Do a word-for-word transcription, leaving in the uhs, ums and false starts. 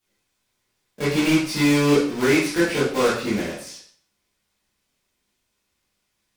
I think you need to read Scripture for a few minutes.